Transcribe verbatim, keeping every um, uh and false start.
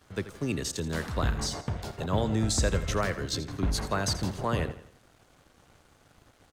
the cleanest in their class. An all-new set of drivers includes class-compliant